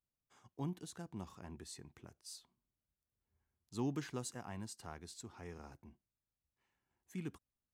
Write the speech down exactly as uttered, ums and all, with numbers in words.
Und es gab noch ein bisschen Platz. So beschloss er eines Tages zu heiraten. Viele